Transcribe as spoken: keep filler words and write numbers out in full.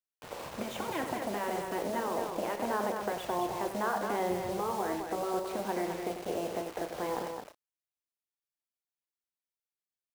The short answer to that is that no, the economic threshold has not been lowered below two hundred fifty aphids per plant.